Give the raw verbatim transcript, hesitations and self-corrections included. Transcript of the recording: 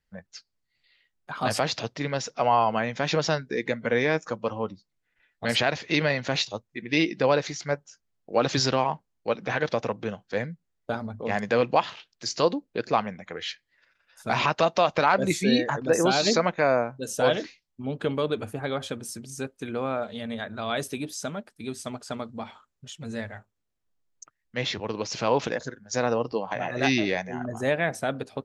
ما حصل. ينفعش تحط لي مثلا، ما, ما ينفعش مثلا جمبريه تكبرها لي. ما حصل. مش عارف ايه، ما ينفعش تحط ليه ده، ولا في سماد ولا في زراعه، ولا دي حاجه بتاعت ربنا، فاهم؟ فاهمك اه. يعني ده البحر تصطاده يطلع منك يا باشا. فاهمك. حتى تلعب لي بس فيه هتلاقي بس بص عارف السمكه. بس قول لي. عارف ممكن برضه يبقى في حاجة وحشة، بس بالذات اللي هو يعني لو عايز تجيب السمك تجيب السمك سمك بحر مش مزارع. ماشي برضه، بس في الاول وفي الاخر المزارع ده برضه ما يعني لا، ايه يعني. المزارع ساعات بتحط